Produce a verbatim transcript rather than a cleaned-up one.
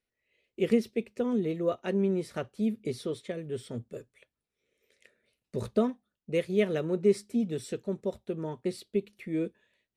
et respectant les lois administratives et sociales de son peuple. Pourtant, derrière la modestie de ce comportement respectueux